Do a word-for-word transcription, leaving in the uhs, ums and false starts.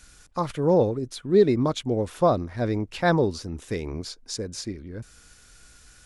"After all, it's really much more fun having camels and things," said Celia.